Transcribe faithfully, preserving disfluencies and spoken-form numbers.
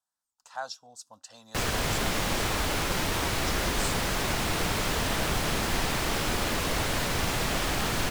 casual, spontaneous.